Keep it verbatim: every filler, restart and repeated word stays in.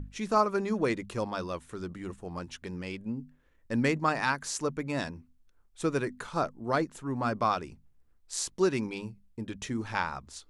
she thought of a new way to kill my love for the beautiful Munchkin maiden, and made my axe slip again, so that it cut right through my body, splitting me into two halves.